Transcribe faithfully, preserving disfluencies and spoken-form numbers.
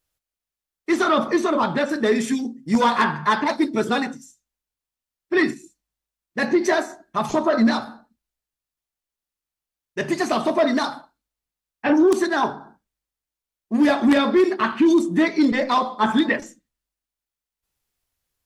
Instead of, instead of addressing the issue, you are ad attacking personalities. Please, the teachers have suffered enough. The teachers have suffered enough. And who sit down? We are, we are being accused day in, day out as leaders.